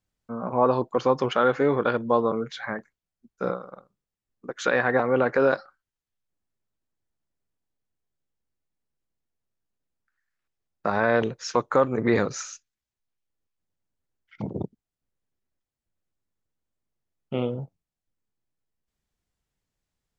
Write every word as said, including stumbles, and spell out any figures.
هقعد اخد كورسات ومش عارف ايه، وفي الاخر بقعد ما اعملش حاجه. انت مالكش اي حاجه اعملها كده؟ تعال بس فكرني بيها بس. مم.